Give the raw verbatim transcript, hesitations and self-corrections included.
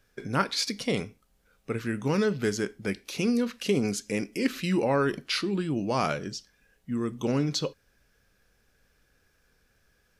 Not just a king, but if you're going to visit the King of Kings, and if you are truly wise, you are going to